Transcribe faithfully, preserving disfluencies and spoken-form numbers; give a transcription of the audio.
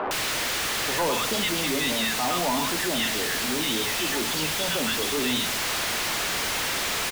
此后，天平元年，唐武王之变时，由以事故卿身份所对应。